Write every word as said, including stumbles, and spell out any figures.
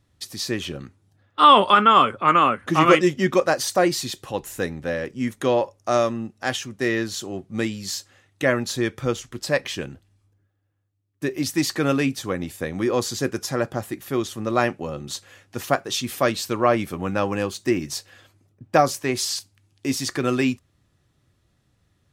decision. Oh, I know, I know. Because you've, got, you've got that stasis pod thing there. You've got um, Ashild's or Me's guarantee of personal protection. Is this going to lead to anything? We also said the telepathic feels from the lampworms, the fact that she faced the Raven when no one else did. Does this, is this going to lead